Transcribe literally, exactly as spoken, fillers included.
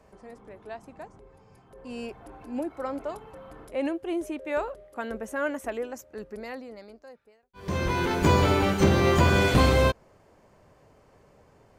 Canciones preclásicas y muy pronto, en un principio, cuando empezaron a salir las, el primer alineamiento de piedra.